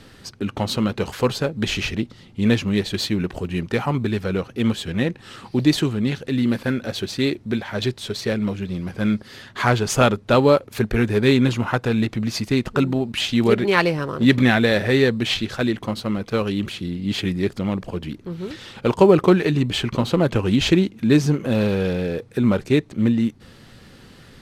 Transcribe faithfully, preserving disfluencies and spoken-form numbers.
الكونسوماتور فرصه باش يشري، ينجموا ياسوسيو البرودوي نتاعهم بلي فالور ايموسيونيل ودي سوفونير اللي مثلا اسوسي بالحاجات السوسيال موجودين. مثلا حاجه صارت توا في البيريود هذا ينجموا حتى لي بوبليسيتي يتقلبوا باش يوري يبني عليها معنا. يبني عليها هي باش يخلي الكونسوماتور يمشي يشري ديريكتومون البرودوي. القوه الكل اللي باش الكونسوماتور يشري لازم آه الماركات ملي